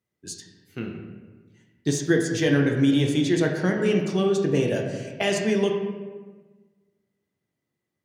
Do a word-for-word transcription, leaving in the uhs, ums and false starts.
Just, hmm. Descript's generative media features are currently in closed beta. As we look